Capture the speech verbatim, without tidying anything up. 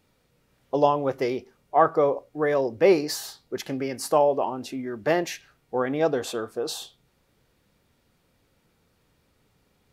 along with a Arca rail base, which can be installed onto your bench or any other surface.